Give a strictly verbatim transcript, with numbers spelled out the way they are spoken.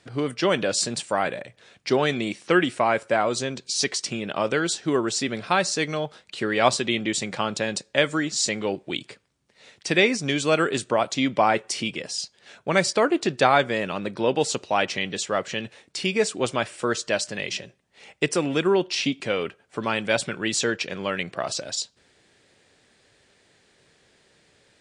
who have joined us since Friday. Join the thirty-five thousand sixteen others who are receiving high-signal, curiosity-inducing content every single week. Today's newsletter is brought to you by Tegus. When I started to dive in on the global supply chain disruption, Tegus was my first destination. It's a literal cheat code for my investment research and learning process.